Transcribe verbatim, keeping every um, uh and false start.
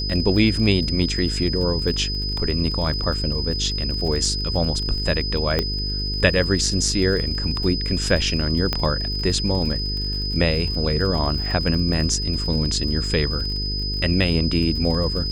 And believe me, Dmitry Fyodorovich, put in Nikolai Parfenovich in a voice of almost pathetic delight, that every sincere and complete confession on your part at this moment may, later on, have an immense influence in your favor, and may indeed, moreover,